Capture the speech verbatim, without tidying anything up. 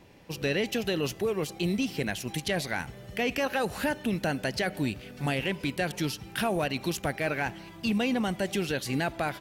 Los derechos de los pueblos indígenas sutichasga. Kaikarga uhatun tantachakui, maigen pitarchus, jawarikus pakarga, y maina mantachus rexinapag,